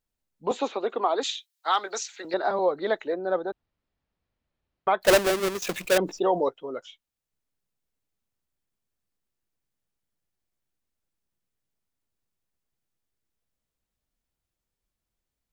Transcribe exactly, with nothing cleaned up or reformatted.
بص يا صديقي معلش هعمل بس فنجان قهوه واجي لك، لان انا بدات معاك الكلام لان لسه في كلام كتير وما قلتهولكش.